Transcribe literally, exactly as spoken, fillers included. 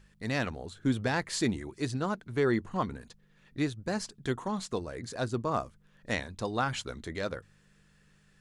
In animals whose back sinew is not very prominent, it is best to cross the legs as above and to lash them together.